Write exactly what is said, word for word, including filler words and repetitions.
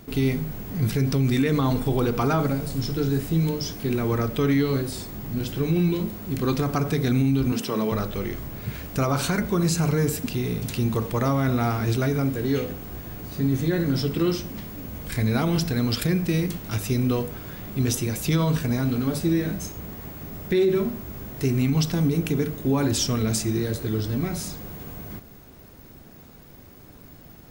que enfrenta un dilema, un juego de palabras. Nosotros decimos que el laboratorio es nuestro mundo y por otra parte que el mundo es nuestro laboratorio. Trabajar con esa red que, que incorporaba en la slide anterior significa que nosotros generamos, tenemos gente haciendo investigación, generando nuevas ideas, pero tenemos también que ver cuáles son las ideas de los demás.